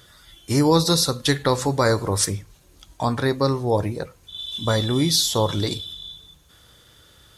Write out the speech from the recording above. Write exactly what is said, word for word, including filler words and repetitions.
He was the subject of a biography, "Honorable Warrior", by Louis Sorel.